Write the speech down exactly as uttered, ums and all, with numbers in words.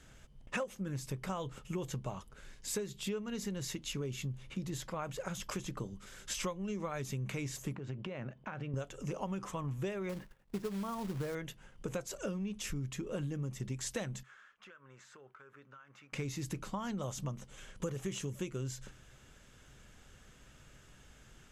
Health Minister Karl Lauterbach says Germany is in a situation he describes as critical, strongly rising case figures again, adding that the Omicron variant is a mild variant, but that's only true to a limited extent. Germany saw COVID nineteen cases decline last month, but official figures